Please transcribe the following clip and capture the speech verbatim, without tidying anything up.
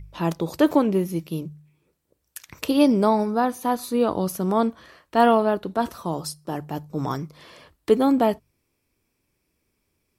پرداخته کندزگین که یه نامور سر سوی آسمان برآورد و بد خواست بر بدگمان بدان بر